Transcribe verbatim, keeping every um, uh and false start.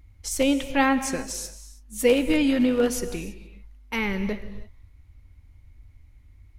Saint Francis Xavier University, and